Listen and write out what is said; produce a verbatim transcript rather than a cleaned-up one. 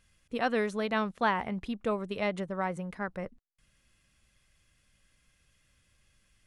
The others lay down flat and peeped over the edge of the rising carpet.